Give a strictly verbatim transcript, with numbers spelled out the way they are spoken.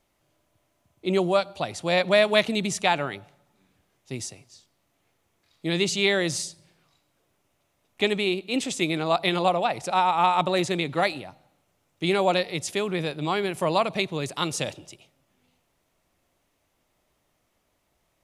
In your workplace, where, where, where can you be scattering these seeds? You know, this year is going to be interesting in a lot, in a lot of ways. I, I believe it's going to be a great year. But you know what it's filled with at the moment for a lot of people is uncertainty.